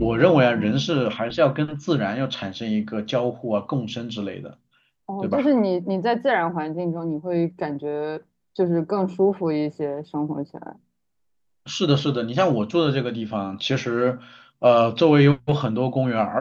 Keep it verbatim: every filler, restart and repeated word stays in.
我认为啊，人是还是要跟自然要产生一个交互啊、共生之类的，哦，就是对吧？你你在自然环境中，你会感觉就是更舒服一些，生活起来。是的，是的，你像我住的这个地方，其实呃周围有很多公园儿。